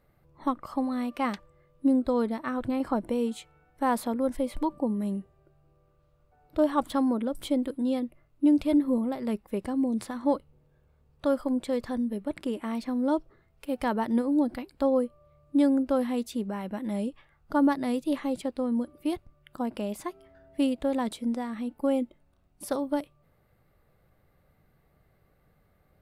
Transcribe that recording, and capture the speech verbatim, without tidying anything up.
Hoặc không ai cả, nhưng tôi đã out ngay khỏi page và xóa luôn Facebook của mình. Tôi học trong một lớp chuyên tự nhiên, nhưng thiên hướng lại lệch về các môn xã hội. Tôi không chơi thân với bất kỳ ai trong lớp, kể cả bạn nữ ngồi cạnh tôi, nhưng tôi hay chỉ bài bạn ấy, còn bạn ấy thì hay cho tôi mượn viết, coi ké sách, vì tôi là chuyên gia hay quên. Dẫu vậy,